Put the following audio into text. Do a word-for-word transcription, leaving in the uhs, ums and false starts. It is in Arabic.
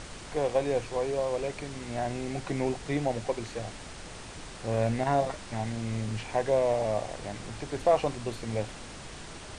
غالية شوية، ولكن يعني ممكن نقول قيمة مقابل سعر. آه، إنها يعني مش حاجة، يعني أنت بتدفع عشان تتبسط من الآخر.